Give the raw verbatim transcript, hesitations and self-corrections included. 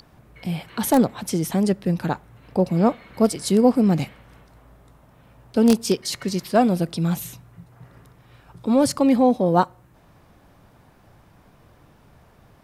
えー、朝のはちじさんじゅっぷんから午後のごじじゅうごふんまで。土日祝日は除きます。お申し込み方法は